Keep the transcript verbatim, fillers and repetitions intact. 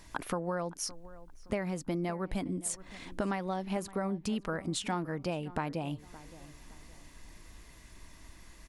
For worlds, there has been no repentance, but my love has grown deeper and stronger day by day.